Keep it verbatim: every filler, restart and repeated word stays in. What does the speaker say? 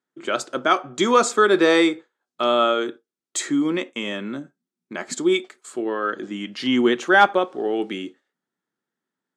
just about do us for today. Uh, tune in next week for the G-Witch wrap-up, where we'll be